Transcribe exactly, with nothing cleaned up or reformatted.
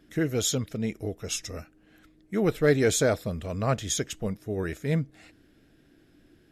Couva Symphony Orchestra. You're with Radio Southland on ninety-six point four F M